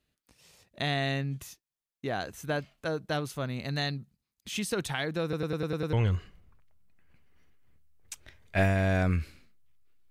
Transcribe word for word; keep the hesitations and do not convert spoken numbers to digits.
And yeah, so that, that that was funny. And then she's so tired though. Gången. Um,